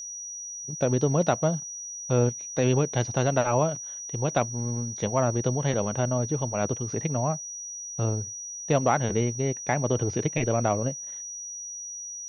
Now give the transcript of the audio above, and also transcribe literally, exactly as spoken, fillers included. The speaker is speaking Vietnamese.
Tại vì tôi mới tập á. ờ, Tại vì mới thời, thời gian đầu á thì mới tập, ừm, chẳng qua là vì tôi muốn thay đổi bản thân thôi chứ không phải là tôi thực sự thích nó. ờ Thế ông đoán thử đi cái cái mà tôi thực sự thích ngay từ ban đầu luôn đấy.